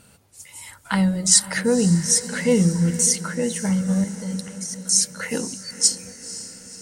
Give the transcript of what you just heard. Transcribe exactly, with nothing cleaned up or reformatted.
I was screwing screw with screwdriver and I screwed it.